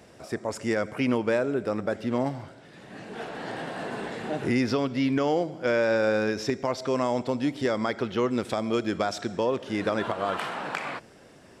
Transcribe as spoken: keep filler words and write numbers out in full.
C'est parce qu'il y a un prix Nobel dans le bâtiment. Et ils ont dit non, euh, c'est parce qu'on a entendu qu'il y a Michael Jordan, le fameux de basketball, qui est dans les parages.